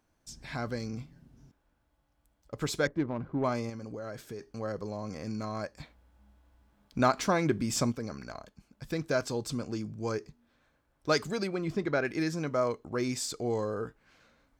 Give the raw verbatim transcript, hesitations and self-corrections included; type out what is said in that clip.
having a perspective on who I am and where I fit and where I belong, and not not trying to be something I'm not. I think that's ultimately what, like, really, when you think about it, it isn't about race or